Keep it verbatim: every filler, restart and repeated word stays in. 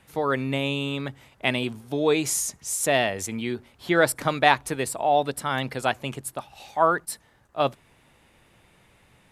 for a name and a voice says. And you hear us come back to this all the time because I think it's the heart of